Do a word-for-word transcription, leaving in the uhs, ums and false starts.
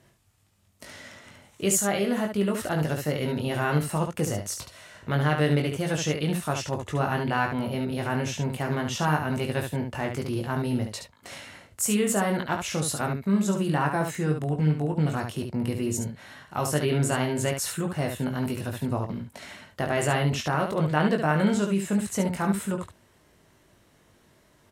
Israel hat die Luftangriffe im Iran fortgesetzt. Man habe militärische Infrastrukturanlagen im iranischen Kermanschah angegriffen, teilte die Armee mit. Ziel seien Abschussrampen sowie Lager für Boden-Boden-Raketen gewesen. Außerdem seien sechs Flughäfen angegriffen worden. Dabei seien Start- und Landebahnen sowie fünfzehn Kampfflugzeuge